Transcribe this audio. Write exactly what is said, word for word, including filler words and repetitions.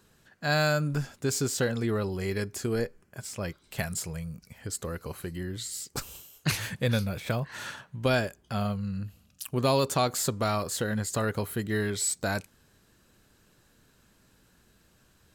And this is certainly related to it. It's like canceling historical figures in a nutshell. But um, with all the talks about certain historical figures that